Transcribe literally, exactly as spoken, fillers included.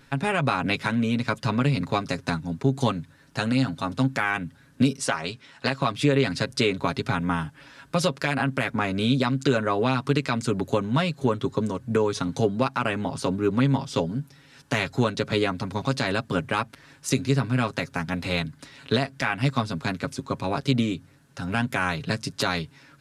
การแพร่ระบาดในครั้งนี้นะครับทำให้ได้เห็นความแตกต่างของผู้คนทั้งในแง่ของความต้องการนิสัยและความเชื่อได้อย่างชัดเจนกว่าที่ผ่านมาประสบการณ์อันแปลกใหม่นี้ย้ำเตือนเราว่าพฤติกรรมส่วนบุคคลไม่ควรถูกกำหนดโดยสังคมว่าอะไรเหมาะสมหรือไม่เหมาะสมแต่ควรจะพยายามทำความเข้าใจและเปิดรับสิ่งที่ทำให้เราแตกต่างกันแทนและการให้ความสำคัญกับสุขภาวะที่ดีทั้งร่างกายและจิตใจ